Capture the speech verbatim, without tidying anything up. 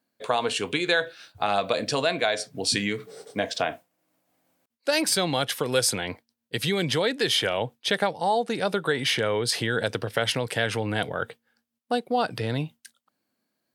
I promise you'll be there. Uh, but until then, guys, we'll see you next time. Thanks so much for listening. If you enjoyed this show, check out all the other great shows here at the Professional Casual Network. Like what, Danny?